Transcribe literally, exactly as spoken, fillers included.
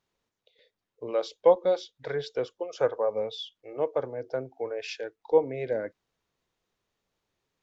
Les poques restes conservades no permeten conèixer com era aquell.